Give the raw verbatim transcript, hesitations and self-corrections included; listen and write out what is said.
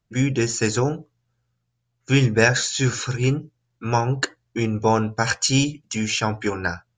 En début de saison, Wilber-Souffrine manque une bonne partie du championnat.